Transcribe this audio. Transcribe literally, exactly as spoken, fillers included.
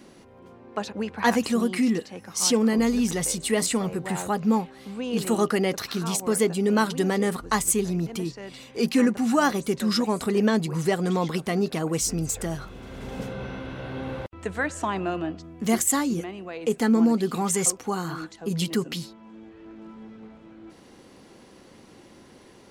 Avec le recul, si on analyse la situation un peu plus froidement, il faut reconnaître qu'il disposait d'une marge de manœuvre assez limitée et que le pouvoir était toujours entre les mains du gouvernement britannique à Westminster. Versailles est un moment de grands espoirs et d'utopie.